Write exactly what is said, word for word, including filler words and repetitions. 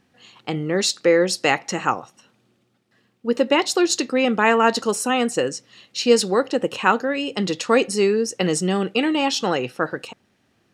and nursed bears back to health. With a bachelor's degree in biological sciences, she has worked at the Calgary and Detroit zoos and is known internationally for her